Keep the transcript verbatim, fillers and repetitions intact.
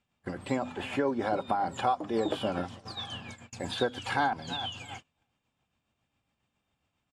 An attempt to show you how to find top dead center and set the timing